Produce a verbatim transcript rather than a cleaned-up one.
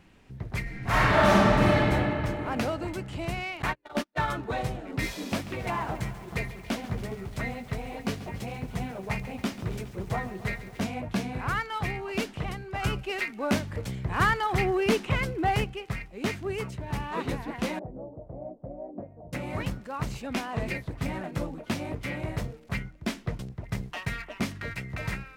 I know that we can. I know darn well we can work it out. Yes we can, yes we can, can. Yes we can, can. Or why can't we if we want? Yes we can, can. I know we can make it work. I know we can make it if we try. Oh, yes we can. Great gosh almighty. Yes we can, I know we can, can.